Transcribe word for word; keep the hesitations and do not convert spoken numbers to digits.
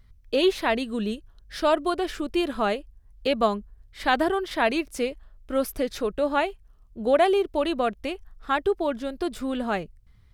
এই শাড়িগুলি সর্বদা সুতির হয় এবং সাধারণ শাড়ির চেয়ে প্রস্থে ছোট হয়, গোড়ালির পরিবর্তে হাঁটু পর্যন্ত ঝুল হয়।